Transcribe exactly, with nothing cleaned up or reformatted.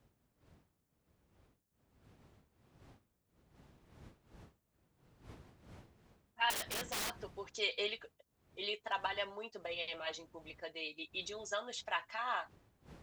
Cara, exato, porque ele, ele trabalha muito bem a imagem pública dele. E de uns anos pra cá,